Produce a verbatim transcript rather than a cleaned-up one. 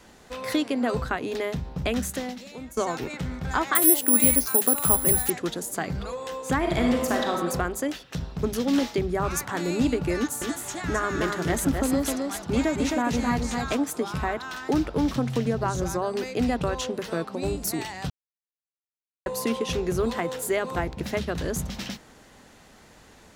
Krieg in der Ukraine, Ängste und Sorgen. Auch eine Studie des Robert-Koch-Institutes zeigt, seit Ende zwanzig zwanzig und somit dem Jahr des Pandemiebeginns nahmen Interessenverlust, Niedergeschlagenheit, Ängstlichkeit und unkontrollierbare Sorgen in der deutschen Bevölkerung zu. Der psychischen Gesundheit sehr breit gefächert ist,